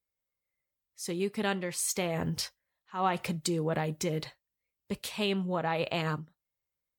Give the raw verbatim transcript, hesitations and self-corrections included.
So you could understand how I could do what I did, became what I am.